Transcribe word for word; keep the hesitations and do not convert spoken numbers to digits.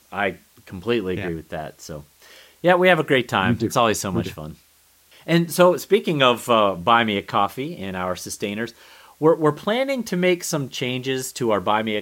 I completely agree yeah. with that. So, yeah, we have a great time. It's always so much fun. And so, speaking of uh, Buy Me a Coffee and our sustainers, we're we're planning to make some changes to our Buy Me a